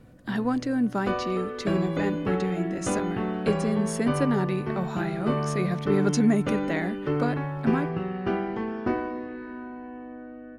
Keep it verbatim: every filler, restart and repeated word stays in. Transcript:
I want to invite you to an event we're doing this summer. It's in Cincinnati, Ohio, so you have to be able to make it there, but